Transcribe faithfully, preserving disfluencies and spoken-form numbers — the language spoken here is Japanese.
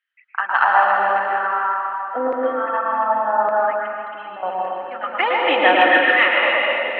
あの、洗う、うーん、洗う、便利なので